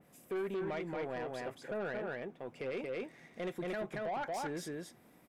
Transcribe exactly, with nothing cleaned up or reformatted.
thirty microamps of current, okay? And if we count the boxes,